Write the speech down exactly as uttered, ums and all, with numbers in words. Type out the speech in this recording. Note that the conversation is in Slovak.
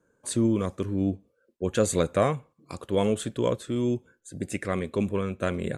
na trhu počas leta, aktuálnu situáciu s bicyklami, komponentami a